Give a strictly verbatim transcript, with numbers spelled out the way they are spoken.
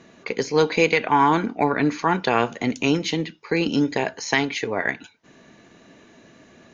is located on or in front of an ancient pre-Inca sanctuary.